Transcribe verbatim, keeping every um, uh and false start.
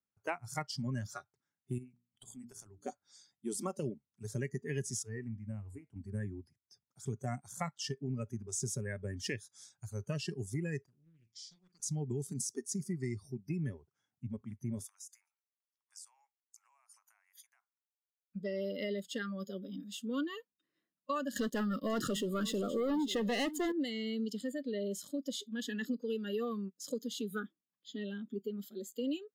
החלטה אחת שמונה אחת היא תוכנית החלוקה. יוזמת האו"ם לחלק את ארץ ישראל למדינה ערבית ומדינה יהודית. החלטה אחת שאונר"א תתבסס עליה בהמשך. החלטה שהובילה את האו"ם לקשור את עצמו באופן ספציפי וייחודי מאוד עם הפליטים הפלסטינים. וזו לא ההחלטה היחידה. ב-אלף תשע מאות ארבעים ושמונה עוד החלטה מאוד חשובה של האו"ם, שבעצם מתייחסת לזכות, מה שאנחנו קוראים היום, זכות השיבה של הפליטים הפלסטינים.